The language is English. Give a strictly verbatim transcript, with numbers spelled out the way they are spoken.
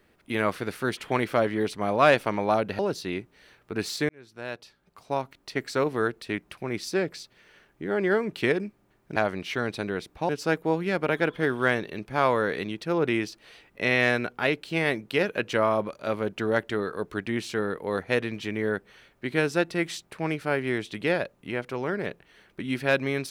you know, for the first twenty-five years of my life, I'm allowed to have a policy. But as soon as that clock ticks over to twenty-six, you're on your own, kid, and have insurance under his policy. It's like, well, yeah, but I got to pay rent and power and utilities, and I can't get a job of a director or producer or head engineer because that takes twenty-five years to get. You have to learn it. But you've had me in